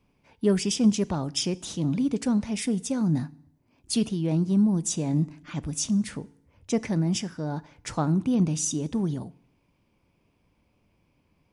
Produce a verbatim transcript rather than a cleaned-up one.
有时甚至保持挺立的状态睡觉呢？具体原因目前还不清楚，这可能是和床垫的斜度有